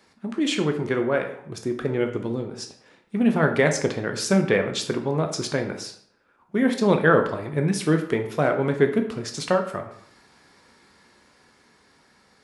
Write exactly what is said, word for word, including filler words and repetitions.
I'm pretty sure we can get away, was the opinion of the balloonist, even if our gas container is so damaged that it will not sustain us. We are still an aeroplane, and this roof being flat will make a good place to start from.